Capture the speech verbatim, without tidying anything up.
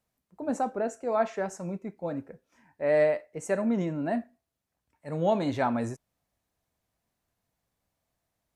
Vou começar por essa que eu acho essa muito icônica. É, esse era um menino, né? Era um homem já, mas